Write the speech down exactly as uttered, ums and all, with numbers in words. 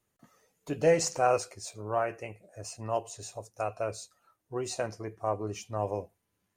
Today's task is writing a synopsis of Tata's recently published novel.